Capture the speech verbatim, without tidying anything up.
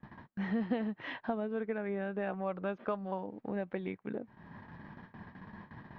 Jamás porque la vida de amor no es como una película.